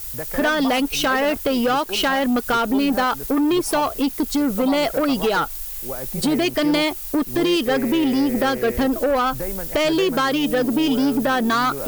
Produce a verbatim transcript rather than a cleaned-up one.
खरा लैंकशायर ते यॉर्कशायर मुकाबले दा उन्नीस सौ इक च विलय होई गया, जिदे कन्नै उत्तरी रग्बी लीग दा गठन होआ। पहली बारी रग्बी लीग दा नां